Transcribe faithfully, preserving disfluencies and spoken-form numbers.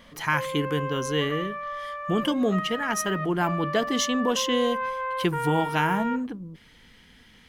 تأخیر بندازه، منتها ممکنه اثر بلند مدتش این باشه که واقعاً